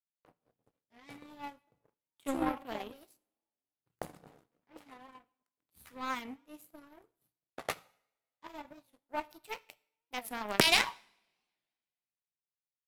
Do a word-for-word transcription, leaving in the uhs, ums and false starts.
And I have two more plays. I have slime. This slime. I have this wacky trick. That's not working. I know.